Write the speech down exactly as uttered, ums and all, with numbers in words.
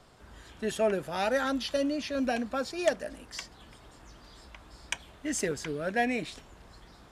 Die sollen fahren anständig und dann passiert ja nichts. Ist ja so, oder nicht?